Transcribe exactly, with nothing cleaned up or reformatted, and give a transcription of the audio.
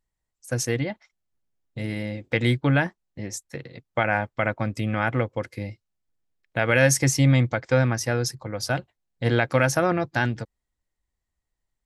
esta serie, eh, película, este, para, para continuarlo, porque la verdad es que sí me impactó demasiado ese Colosal. El acorazado no tanto.